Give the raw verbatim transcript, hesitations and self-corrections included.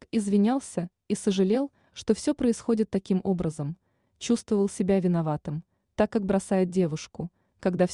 Извинялся и сожалел, что все происходит таким образом. Чувствовал себя виноватым, так как бросает девушку, когда